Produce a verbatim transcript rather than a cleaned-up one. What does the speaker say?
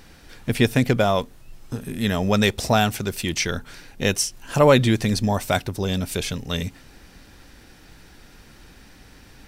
If you think about, you know, when they plan for the future, it's how do I do things more effectively and efficiently?